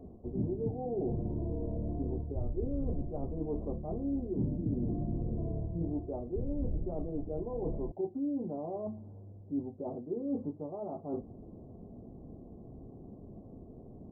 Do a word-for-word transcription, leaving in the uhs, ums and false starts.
c'est deux mille euros. Si vous perdez, vous perdez votre famille aussi. Si vous perdez, vous perdez également votre copine. Hein. Si vous perdez, ce sera la fin.